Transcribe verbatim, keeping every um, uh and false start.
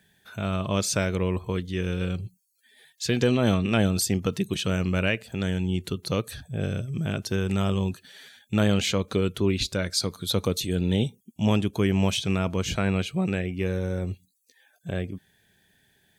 országról, hogy szerintem nagyon, nagyon szimpatikus emberek, nagyon nyitottak, mert nálunk nagyon sok turisták szok, szokott jönni. Mondjuk, hogy mostanában sajnos van egy, egy